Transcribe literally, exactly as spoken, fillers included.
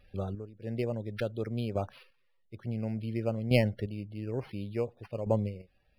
lo riprendevano che già dormiva e quindi non vivevano niente di, di loro figlio, questa roba mi